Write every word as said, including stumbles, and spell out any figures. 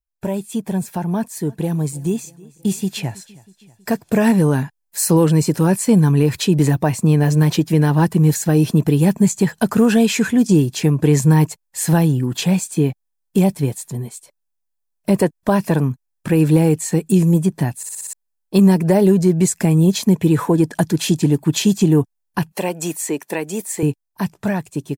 пройти трансформацию прямо здесь и сейчас. Как правило, в сложной ситуации нам легче и безопаснее назначить виноватыми в своих неприятностях окружающих людей, чем признать свои участие и ответственность. Этот паттерн проявляется и в медитации. Иногда люди бесконечно переходят от учителя к учителю, от традиции к традиции, от практики